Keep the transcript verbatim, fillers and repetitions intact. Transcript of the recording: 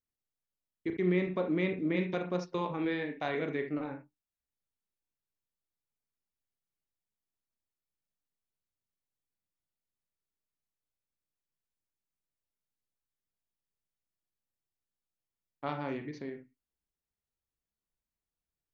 क्योंकि मेन पर, main main purpose तो हमें टाइगर देखना है। हाँ हाँ, ये भी सही है।